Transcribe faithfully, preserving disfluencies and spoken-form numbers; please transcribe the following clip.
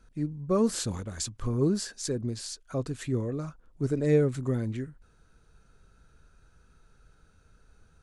"You both saw it, I suppose," said Miss Altifiorla, with an air of grandeur.